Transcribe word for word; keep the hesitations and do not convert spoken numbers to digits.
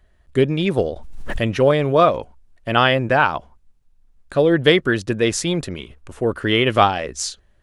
good and evil, and joy and woe, and I and thou. Colored vapors did they seem to me before creative eyes.